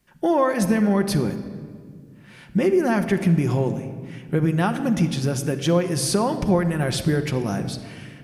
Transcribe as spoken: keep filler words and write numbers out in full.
Or is there more to it? Maybe laughter can be holy. Rabbi Nachman teaches us that joy is so important in our spiritual lives